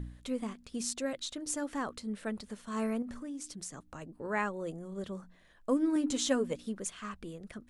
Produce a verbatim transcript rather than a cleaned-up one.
After that, he stretched himself out in front of the fire and pleased himself by growling a little, only to show that he was happy and comfortable.